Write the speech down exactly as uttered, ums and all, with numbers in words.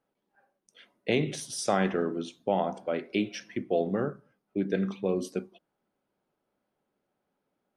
Ames Cider was bought by H. P. Bulmer, who then closed the plant.